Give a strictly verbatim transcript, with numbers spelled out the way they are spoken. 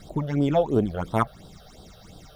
คุณยังมีโรคอื่นอีกหรอครับ